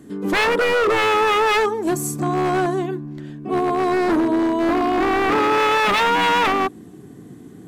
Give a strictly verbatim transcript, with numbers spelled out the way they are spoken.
for the longest time. Oh.